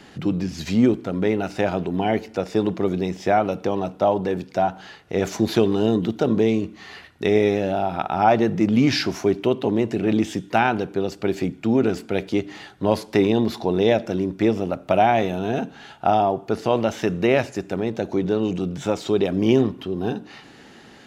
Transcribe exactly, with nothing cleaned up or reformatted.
do desvio também na Serra do Mar, que está sendo providenciado até o Natal, deve estar é, funcionando também. É, a área de lixo foi totalmente relicitada pelas prefeituras para que nós tenhamos coleta, limpeza da praia, né? Ah, o pessoal da SEDEST também está cuidando do desassoreamento, né?